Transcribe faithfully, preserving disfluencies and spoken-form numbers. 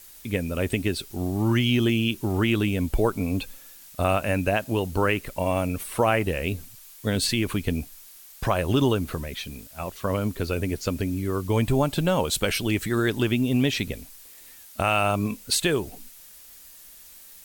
again, that I think is really, really important, uh, and that will break on Friday. We're going to see if we can pry a little information out from him, because I think it's something you're going to want to know, especially if you're living in Michigan. Um, Stu,